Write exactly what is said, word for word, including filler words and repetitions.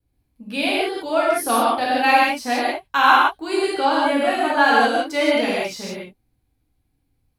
गेंद कोर्टसँ टकराइत छै आ कूदि कऽ लेबयवला लग चलि जाइत छै।